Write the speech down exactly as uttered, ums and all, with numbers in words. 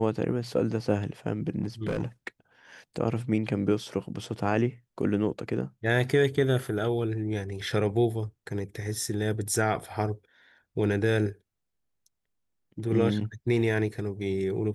هو تقريبا السؤال ده سهل، فاهم بالنسبة مم. لك؟ تعرف مين كان بيصرخ بصوت عالي كل نقطة كده؟ يعني كده كده في الأول يعني شربوفا كانت تحس إن هي بتزعق في حرب، ونادال، دول أشهر امم اتنين يعني كانوا بيقولوا